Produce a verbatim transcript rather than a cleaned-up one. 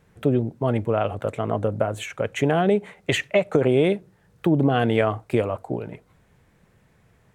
tudunk manipulálhatatlan adatbázisokat csinálni, és e köré tud mánia kialakulni.